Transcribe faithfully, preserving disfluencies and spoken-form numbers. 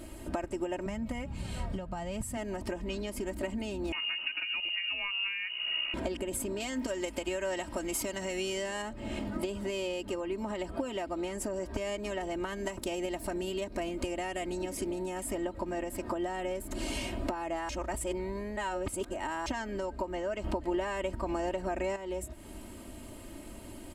Particularmente lo padecen nuestros niños y nuestras niñas. El crecimiento, el deterioro de las condiciones de vida desde que volvimos a la escuela a comienzos de este año, las demandas que hay de las familias para integrar a niños y niñas en los comedores escolares, para a veces hallando comedores populares, comedores barriales.